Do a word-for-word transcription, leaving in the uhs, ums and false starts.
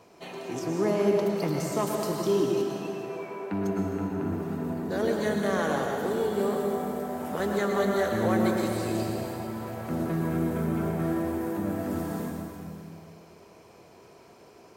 It's red and soft to deep. Nalinyana, uno, manya manya wanegiki.